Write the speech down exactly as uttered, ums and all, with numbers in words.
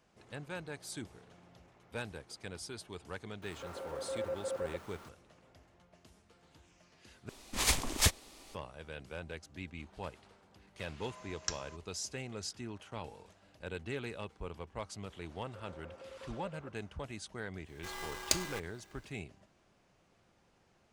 And Vandex Super. Vandex can assist with recommendations for suitable spray equipment. five and Vandex B B White can both be applied with a stainless steel trowel at a daily output of approximately one hundred to one hundred twenty square meters for two layers per team.